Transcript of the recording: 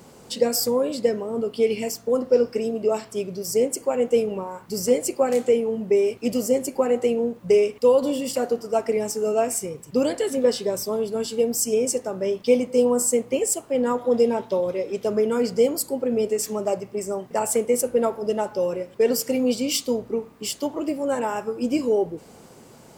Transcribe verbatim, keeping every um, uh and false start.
Investigações demandam que ele responda pelo crime do artigo duzentos e quarenta e um A, duzentos e quarenta e um B e duzentos e quarenta e um D, todos do Estatuto da Criança e do Adolescente. Durante as investigações, nós tivemos ciência também que ele tem uma sentença penal condenatória e também nós demos cumprimento a esse mandado de prisão da sentença penal condenatória pelos crimes de estupro, estupro de vulnerável e de roubo.